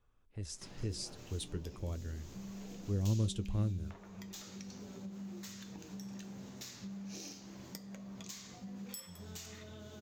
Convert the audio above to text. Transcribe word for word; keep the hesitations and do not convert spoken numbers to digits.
Hist, hist, whispered the quadroon. We're almost upon them.